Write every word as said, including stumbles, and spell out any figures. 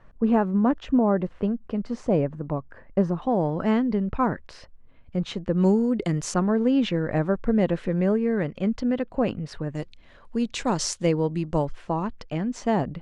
We have much more to think and to say of the book as a whole and in parts, and should the mood and summer leisure ever permit a familiar and intimate acquaintance with it, we trust they will be both thought and said.